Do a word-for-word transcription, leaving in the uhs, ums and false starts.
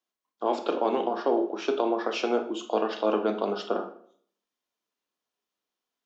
Автор аның аша укучы-тамашачыны үз карашлары белән таныштыра.